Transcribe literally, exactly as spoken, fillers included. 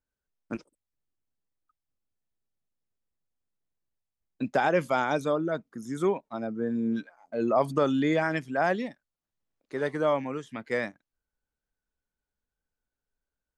انت انت عارف، انا عايز اقول لك زيزو، انا بن... الافضل ليه يعني في الاهلي. كده كده هو ملوش مكان.